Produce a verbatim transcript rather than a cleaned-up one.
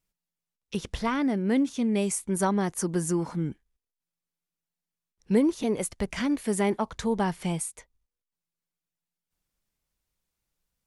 Ich plane, München nächsten Sommer zu besuchen. München ist bekannt für sein Oktoberfest.